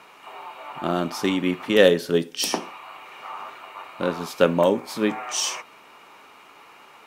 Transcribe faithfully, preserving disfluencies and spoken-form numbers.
and C B P A switch. This is the mode switch.